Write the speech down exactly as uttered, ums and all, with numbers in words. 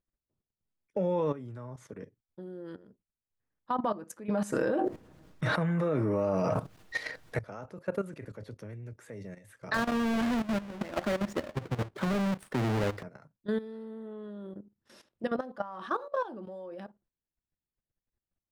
おー、いいな、それ。うん。ハンバーグ作ります？ハンバーグは、なんか後片付けとかちょっとめんどくさいじゃないですか。ああー、はいはいはい、わかりましたよ。たまに作るぐらいかな。うーん。でもなんか、ハンバーグもや